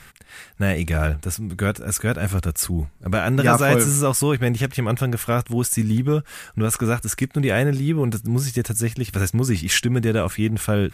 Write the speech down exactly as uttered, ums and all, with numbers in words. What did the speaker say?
Na egal, das gehört, es gehört einfach dazu. Aber andererseits ja, ist es auch so, ich meine, ich habe dich am Anfang gefragt, wo ist die Liebe? Und du hast gesagt, es gibt nur die eine Liebe und das muss ich dir tatsächlich, was heißt muss ich, ich stimme dir da auf jeden Fall